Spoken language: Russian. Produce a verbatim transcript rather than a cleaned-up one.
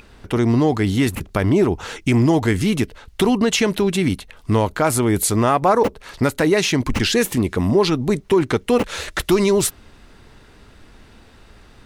который много ездит по миру и много видит, трудно чем-то удивить. Но оказывается наоборот. Настоящим путешественником может быть только тот, кто не устал